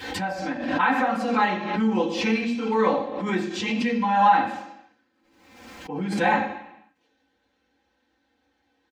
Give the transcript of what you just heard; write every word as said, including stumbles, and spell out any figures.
Testament. I found somebody who will change the world, who is changing my life. Well, who's that?